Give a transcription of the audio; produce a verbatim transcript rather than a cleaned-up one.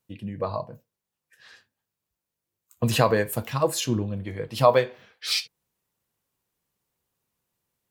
gegenüber habe. Und ich habe Verkaufsschulungen gehört. Ich habe